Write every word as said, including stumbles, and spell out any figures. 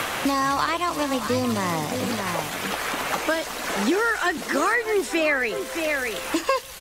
No, I don't really do much. But you're a garden fairy. fairy.